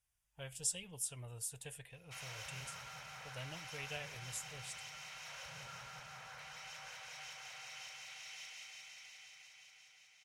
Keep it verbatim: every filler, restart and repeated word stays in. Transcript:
I have disabled some of the certificate authorities, but they're not grayed out in this list.